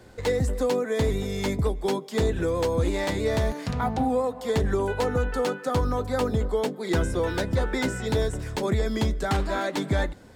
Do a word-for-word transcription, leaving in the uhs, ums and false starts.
Estore koko kielo, yeah yeah. Abu kielo, olo tota unoge uniko kuya so make a business. Orie mita gadi gadi.